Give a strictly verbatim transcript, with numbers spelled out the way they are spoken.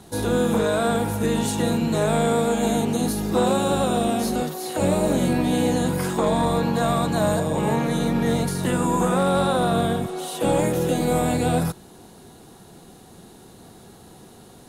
Survivor vision narrowed in this blood, so telling me to calm down, that only makes it worse. Sharp thing I got